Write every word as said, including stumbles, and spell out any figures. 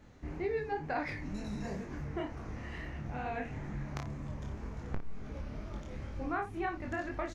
Именно так. У нас Янка даже почти